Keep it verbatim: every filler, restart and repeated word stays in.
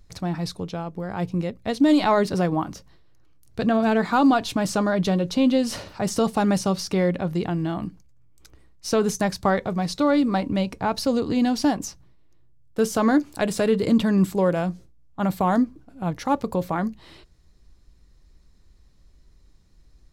to my high school job where I can get as many hours as I want. But no matter how much my summer agenda changes, I still find myself scared of the unknown. So this next part of my story might make absolutely no sense. This summer, I decided to intern in Florida on a farm, a tropical farm,